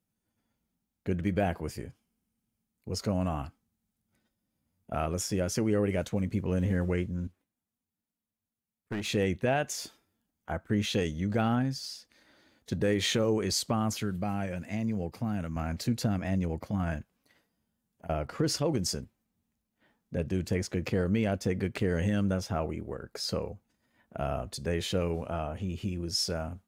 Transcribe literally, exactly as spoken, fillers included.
Good to be back with you. What's going on? Uh, let's see. I said we already got twenty people in here waiting. Appreciate that. I appreciate you guys. Today's show is sponsored by an annual client of mine, two-time annual client, uh, Chris Hoganson. That dude takes good care of me. I take good care of him. That's how we work. So uh, today's show, uh, he he was uh,